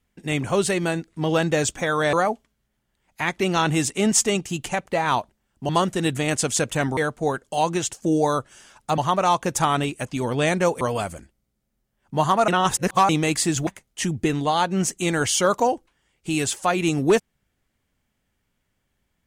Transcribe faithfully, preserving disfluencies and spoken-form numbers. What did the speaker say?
named Jose Melendez-Perero. Acting on his instinct, he kept out a month in advance of September airport, August fourth, uh, Mohammed Al-Qahtani at the Orlando Air eleven. Mohammed Al-Qahtani makes his way to bin Laden's inner circle. He is fighting with